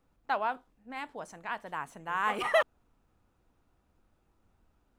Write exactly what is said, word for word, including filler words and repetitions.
แต่ว่าแม่ผัวฉันก็อาจจะด่าฉันได้